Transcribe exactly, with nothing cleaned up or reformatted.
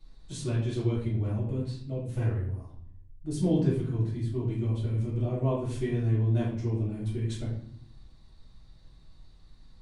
The sledges are working well, but not very well. The small difficulties will be got over, but I rather fear they will never draw the loads we expect.